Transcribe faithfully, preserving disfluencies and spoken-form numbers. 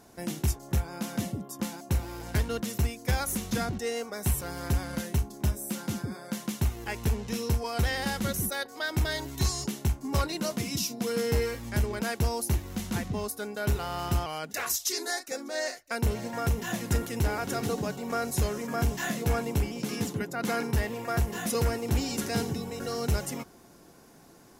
right. I know this because Jah dey my side. I can do whatever set my mind to. Money no be issue, and when I boast, I boast in the Lord. That's Chineke me. I know you man, you thinking that I'm nobody man. Sorry man, the one in me is greater than any man. So enemies can do me no nothing.